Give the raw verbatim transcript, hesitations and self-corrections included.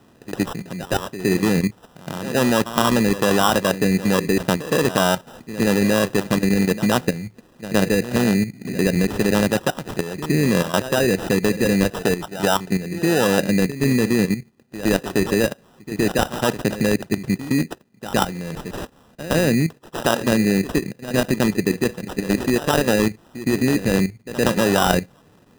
adopted in. Uh, and more commonly for a lot of us, things more based on protocol, you know, we know if there's something in that's nothing. You know, there's pain, they got mixed it in with a doctor, a tumor, arthritis, so they get an X-ray dropped in the door, and then in the room, the X-ray says, yeah, they've got help to make the complete diagnosis. And start trying to, and that becomes a big difference. If they see a thyroid, see a gluten, they don't know why.